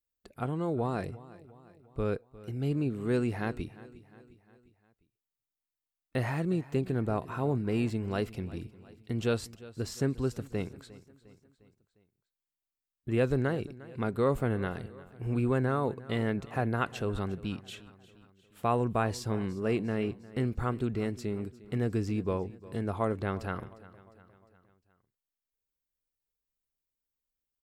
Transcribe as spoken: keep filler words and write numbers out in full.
I don't know why, but it made me really happy. It had me thinking about how amazing life can be in just the simplest of things. The other night, my girlfriend and I, we went out and had nachos on the beach, followed by some late-night impromptu dancing in a gazebo in the heart of downtown.